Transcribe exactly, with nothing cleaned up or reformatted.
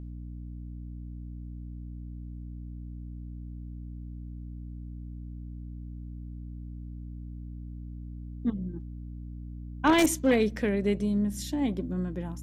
Hı hı. Icebreaker dediğimiz şey gibi mi biraz?